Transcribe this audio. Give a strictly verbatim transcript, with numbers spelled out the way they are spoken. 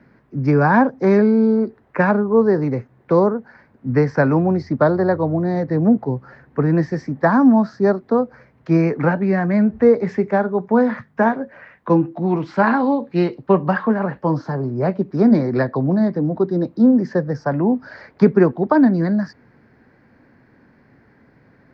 llevar el cargo de director de salud municipal de la comuna de Temuco, porque necesitamos, ¿cierto?, que rápidamente ese cargo pueda estar concursado, que por bajo la responsabilidad que tiene. La comuna de Temuco tiene índices de salud que preocupan a nivel nacional.